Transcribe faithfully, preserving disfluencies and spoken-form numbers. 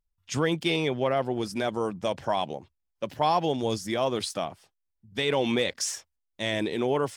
drinking and whatever was never the problem. The problem was the other stuff. They don't mix. And in order